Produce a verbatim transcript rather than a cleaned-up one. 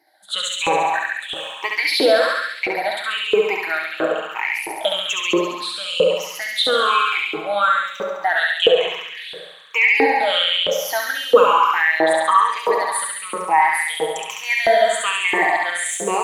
just more. But this year, I'm going to try to be a big girl in your life and enjoy each day of sunshine and warmth that I'm given. There have been so many wildfires all over the Pacific Northwest, into Canada, Southern, and the smoke